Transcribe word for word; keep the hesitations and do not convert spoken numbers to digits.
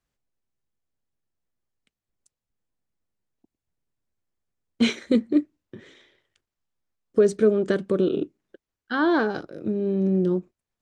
Puedes preguntar por... l- Ah, mm, no.